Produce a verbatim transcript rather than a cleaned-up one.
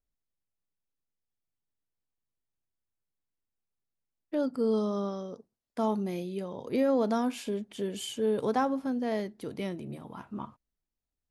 这个倒没有，因为我当时只是我大部分在酒店里面玩嘛。